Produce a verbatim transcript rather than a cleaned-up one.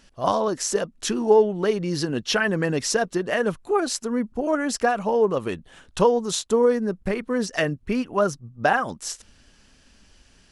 All except two old ladies and a Chinaman accepted, and of course the reporters got hold of it, told the story in the papers, and Pete was bounced.